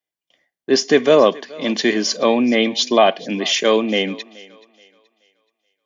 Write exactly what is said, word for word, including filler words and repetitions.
This developed into his own name slot in the show named